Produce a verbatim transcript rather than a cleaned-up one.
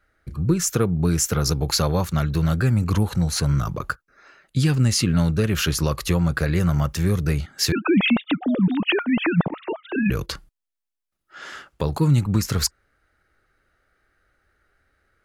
Быстро-быстро забуксовав на льду ногами, грохнулся на бок, явно сильно ударившись локтем и коленом о твердый, сверкающий стеклом в лучах вечернего солнца лед. Полковник быстро вскочил.